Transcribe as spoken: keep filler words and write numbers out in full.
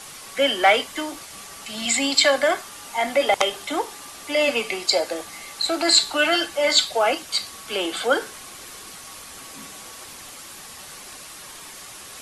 They like to tease each other and they like to play with each other. So the squirrel is quite playful.